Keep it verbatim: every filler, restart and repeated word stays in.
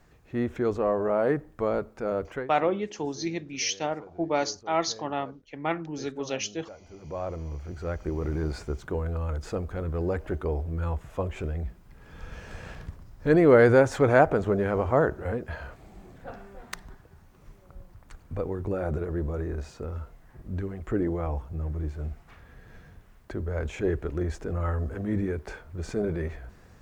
He feels all right, but, uh, برای توضیح بیشتر خوب است عرض کنم که من روز گذشته exactly what it is that's going on. It's some kind of electrical malfunctioning. Anyway, that's what happens when you have a heart, right? But we're glad that everybody is uh, doing pretty well. Nobody's in too bad shape, at least in our immediate vicinity.